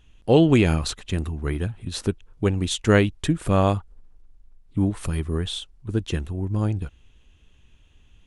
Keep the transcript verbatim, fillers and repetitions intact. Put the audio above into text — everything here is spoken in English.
All we ask, gentle reader, is that when we stray too far, you will favour us with a gentle reminder.